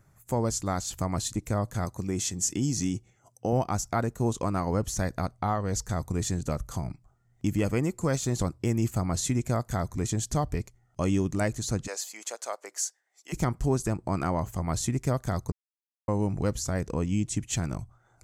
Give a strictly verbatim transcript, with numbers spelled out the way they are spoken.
forward slash pharmaceutical calculations easy, or as articles on our website at r s calculations dot com. If you have any questions on any pharmaceutical calculations topic, or you would like to suggest future topics, you can post them on our Pharmaceutical Calculations Forum website or YouTube channel.